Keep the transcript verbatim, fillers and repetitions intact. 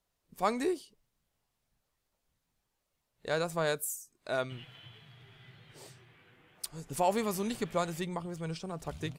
Fang dich! Ja, das war jetzt, ähm... Das war auf jeden Fall so nicht geplant, deswegen machen wir jetzt meine Standardtaktik.